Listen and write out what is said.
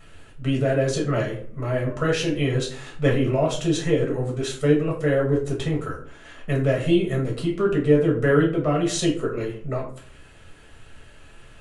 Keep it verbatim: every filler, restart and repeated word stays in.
Be that as it may, my impression is that he lost his head over this fatal affair with the tinker, and that he and the keeper together buried the body secretly, not